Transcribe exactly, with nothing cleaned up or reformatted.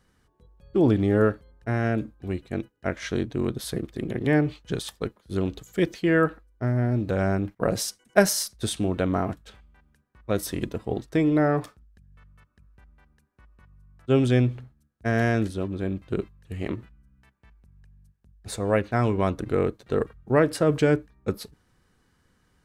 do linear, and we can actually do the same thing again. Just click zoom to fit here, and then press S to smooth them out. Let's see the whole thing now. Zooms in and zooms into to him. So right now we want to go to the right subject. Let's